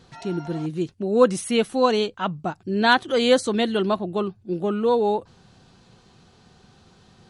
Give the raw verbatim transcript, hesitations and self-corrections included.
tel brevet mo wodi sefore abba natudo yeso mellol mako gol gollowo